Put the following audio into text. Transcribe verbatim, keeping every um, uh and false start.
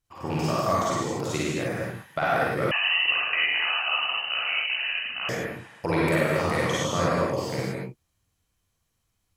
runsaan kaksi vuotta sitten päivä. Olin käynyt hakemassa Taivalkosken